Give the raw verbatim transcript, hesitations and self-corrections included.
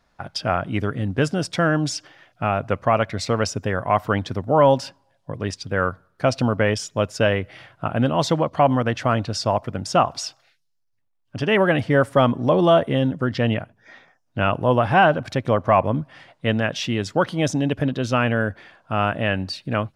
that. Uh, either in business terms, uh, the product or service that they are offering to the world, or at least to their customer base, let's say, uh, and then also what problem are they trying to solve for themselves. And today we're going to hear from Lola in Virginia. Now, Lola had a particular problem in that she is working as an independent designer uh, and, you know,